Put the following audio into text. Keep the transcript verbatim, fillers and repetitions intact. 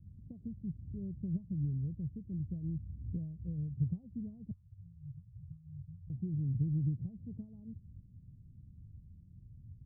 doch richtig äh, zur Sache gehen wird. Das steht nämlich dann der äh, Pokalfinaltag. Äh, hier den R B B-Kreispokal an.